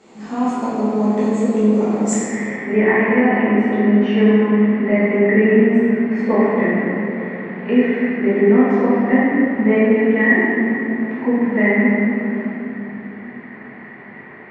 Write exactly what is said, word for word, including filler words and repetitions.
Half cup of water for two hours. The idea is to ensure that the grains soften. If they do not soften, then you can cook them